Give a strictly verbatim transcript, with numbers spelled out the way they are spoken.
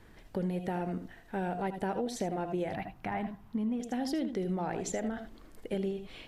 kun niitä laittaa useamman vierekkäin, niin niistähän syntyy maisema. Eli